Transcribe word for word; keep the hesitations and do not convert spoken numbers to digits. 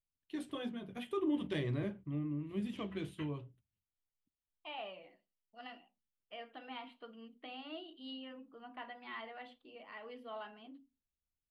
Questões mentais. Acho que todo mundo tem, né? Não, não, não existe uma pessoa. É, né, eu também acho que todo mundo tem, e eu- no caso da minha área, eu acho que ah, o isolamento